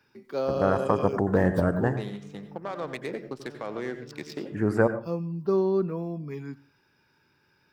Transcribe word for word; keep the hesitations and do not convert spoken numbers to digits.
Na fase da Cara, puberdade, né? sim, sim. Como é o nome dele que você falou e eu me esqueci? José. हम दोनों मिल